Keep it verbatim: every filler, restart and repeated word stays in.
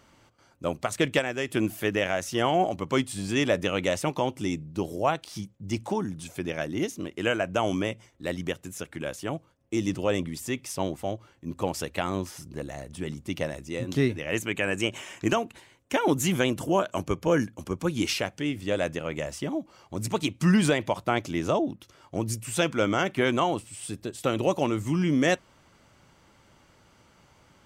Donc, parce que le Canada est une fédération, on ne peut pas utiliser la dérogation contre les droits qui découlent du fédéralisme. Et là, là-dedans, on met la liberté de circulation et les droits linguistiques qui sont, au fond, une conséquence de la dualité canadienne, okay. du fédéralisme canadien. Et donc, quand on dit vingt-trois, on peut pas, on peut pas y échapper via la dérogation. On dit pas qu'il est plus important que les autres. On dit tout simplement que non, c'est, c'est un droit qu'on a voulu mettre